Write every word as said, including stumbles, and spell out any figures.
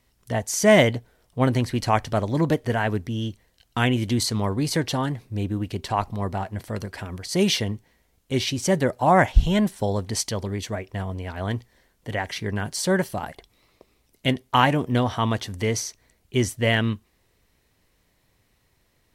That said, one of the things we talked about a little bit that I would be, I need to do some more research on, maybe we could talk more about in a further conversation, is she said there are a handful of distilleries right now on the island that actually are not certified. And I don't know how much of this is them